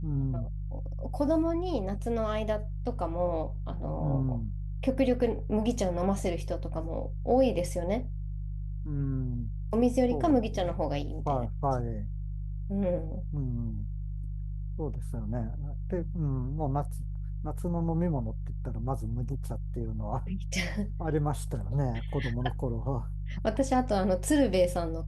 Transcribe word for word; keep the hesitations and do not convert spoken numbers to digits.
うん、子供に夏の間とかも、あうの、ん、極力麦茶を飲ませる人とかも多いですよね。うん、お水よりか麦茶そうですね。の方がいいみたいなはい、感じ。はい。うん。うん、そうですよね。で、うん、もう夏、夏の飲み物って言ったら、まず麦茶っていうのは 麦茶。ありましたよね、子供の頃は。私、あと、あの、鶴瓶さんの